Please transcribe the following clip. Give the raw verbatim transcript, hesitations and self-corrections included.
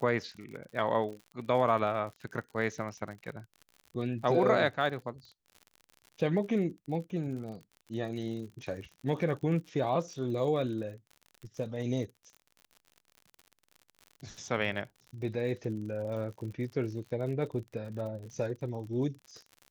كويس في ال... او او دور على فكره كويسه مثلا كده، كنت او قول رايك عادي وخلاص. كان ممكن ممكن يعني مش عارف، ممكن اكون في عصر اللي هو ال- السبعينات، في السبعينات. بداية الكمبيوترز والكلام ده، كنت أبقى ساعتها موجود